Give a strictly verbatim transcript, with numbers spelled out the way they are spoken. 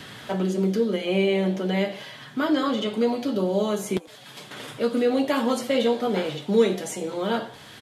metabolismo muito lento, né? Mas não, gente, eu comia muito doce. Eu comia muito arroz e feijão também, gente. Muito, assim, não era